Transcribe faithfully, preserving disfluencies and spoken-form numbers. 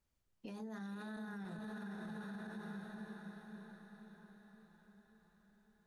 原来。